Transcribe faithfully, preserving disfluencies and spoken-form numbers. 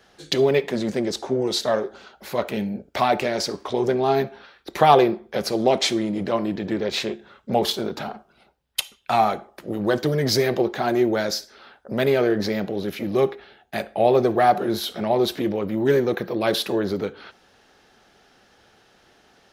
doing it because you think it's cool to start a fucking podcast or clothing line, it's probably, it's a luxury and you don't need to do that shit most of the time. Uh, we went through an example of Kanye West, many other examples. If you look at all of the rappers and all those people, if you really look at the life stories of the